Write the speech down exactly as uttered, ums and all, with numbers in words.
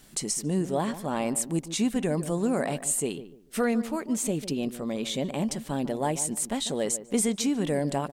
to smooth laugh lines with Juvederm Volure X C. For important safety information and to find a licensed specialist, visit Juvederm dot